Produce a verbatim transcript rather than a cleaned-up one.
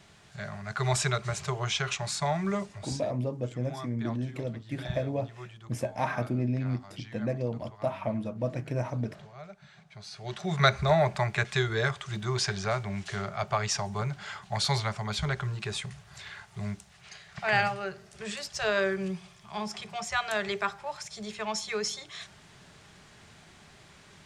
On a commencé notre master recherche ensemble. On كنت بقى مظبط s'est plus ou لنفسي moins من بالليل perdu كده entre بطيخ guillemets au حلوة niveau du مسقعها document طول الليل par مت- في G M التلاجة doctoral ومقطعها ومظبطها كده حبة. doctoral. Puis on se retrouve maintenant en tant qu'A T E R, tous les deux au CELSA, donc euh, à Paris-Sorbonne, en sciences de l'information et de la communication. Donc, Voilà, alors euh, juste euh, en ce qui concerne les parcours, ce qui différencie aussi,